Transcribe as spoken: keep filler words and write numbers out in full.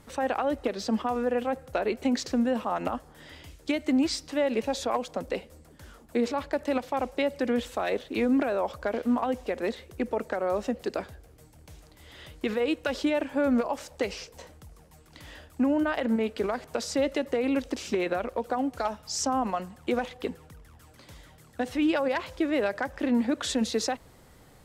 Þær aðgerðir sem hafa verið ræddar í tengslum við hana geti nýst vel í þessu ástandi. Og ég hlakka til að fara betur við þær í umræðu okkar um aðgerðir í borgarráði á fimmtudag. Ég veit að hér höfum við oft deilt. Núna er mikilvægt að setja deilur til hliðar og ganga saman í verkin. Með því á ég ekki við að gagnrýnin hugsun sé sett